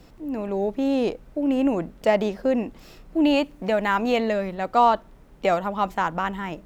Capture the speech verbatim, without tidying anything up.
หนูรู้พี่พรุ่งนี้หนูจะดีขึ้นพรุ่งนี้เดี๋ยวน้ำเย็นเลยแล้วก็เดี๋ยวทำความสะอาดบ้านให้